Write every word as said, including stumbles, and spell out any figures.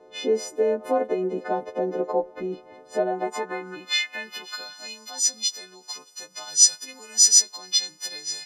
Este foarte indicat pentru copii să le învețe de mici, pentru că îi învață niște lucruri de bază. Primul rând să se concentreze.